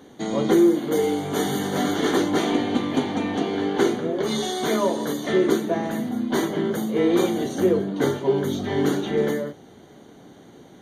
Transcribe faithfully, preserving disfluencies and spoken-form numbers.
One, two, three. You're sitting back in your silk upholstery chair.